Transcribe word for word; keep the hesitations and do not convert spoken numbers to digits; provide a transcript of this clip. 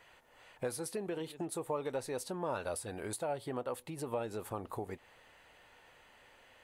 Es ist den Berichten zufolge das erste Mal, dass in Österreich jemand auf diese Weise von Covid